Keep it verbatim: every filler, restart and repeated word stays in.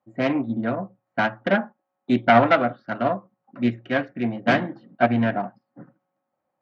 Vicent Guilló, sastre, i Paula Barceló visqué els primers anys a Vinaròs.